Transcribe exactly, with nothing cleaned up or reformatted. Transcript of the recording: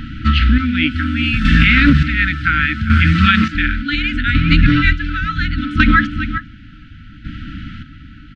Truly clean and sanitized in one step. Ladies, I think I'm gonna have to call it. It looks like Mark's like Mark's.